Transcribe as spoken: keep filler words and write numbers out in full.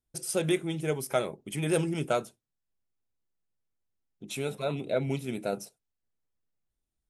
tu sabia que o Inter ia buscar, não. O time deles é muito limitado. O time nacional é mu- é muito limitado.